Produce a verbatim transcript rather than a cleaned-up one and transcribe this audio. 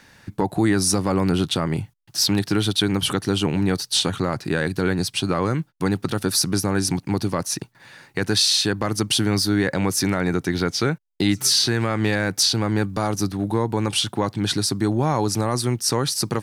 Pokój jest zawalony rzeczami. To są niektóre rzeczy, na przykład leżą u mnie od trzech lat. Ja ich dalej nie sprzedałem, bo nie potrafię w sobie znaleźć motywacji. Ja też się bardzo przywiązuję emocjonalnie do tych rzeczy i trzymam je, trzymam je bardzo długo, bo na przykład myślę sobie, wow, znalazłem coś, co